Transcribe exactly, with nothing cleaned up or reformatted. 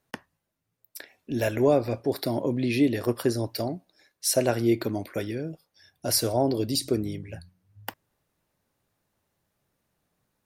La loi va pourtant obliger les représentants, salariés comme employeurs, à se rendre disponibles.